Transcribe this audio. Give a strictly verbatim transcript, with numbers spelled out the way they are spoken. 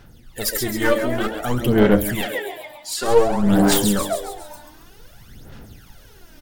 Escribió una autobiografía, So Much Love.